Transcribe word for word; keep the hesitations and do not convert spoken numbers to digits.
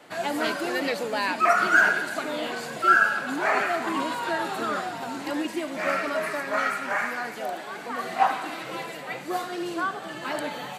And, like, and then there's a lap. And we did. We broke them up starting last week. We are doing it. Well, I mean, I would...